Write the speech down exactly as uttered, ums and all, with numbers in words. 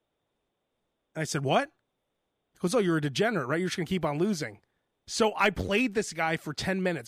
And I said, what? He goes, oh, you're a degenerate, right? You're just going to keep on losing. So I played this guy for ten minutes.